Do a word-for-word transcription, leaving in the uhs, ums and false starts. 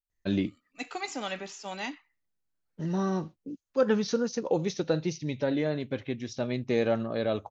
lì. E come sono le persone? Ma guarda, mi sono sem- ho visto tantissimi italiani perché giustamente erano, era il